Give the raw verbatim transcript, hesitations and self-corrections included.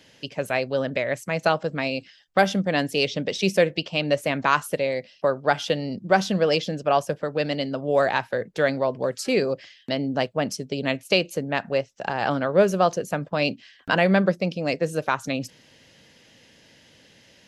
because I will embarrass myself with my Russian pronunciation, but she sort of became this ambassador for Russian Russian relations, but also for women in the war effort during World War Two, and like went to the United States and met with uh, Eleanor Roosevelt at some point. And I remember thinking like, this is a fascinating